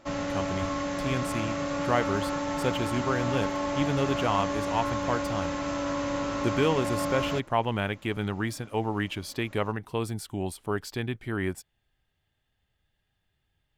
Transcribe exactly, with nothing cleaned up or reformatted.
company, T N C, drivers, such as Uber and Lyft, even though the job is often part-time. The bill is especially problematic given the recent overreach of state government closing schools for extended periods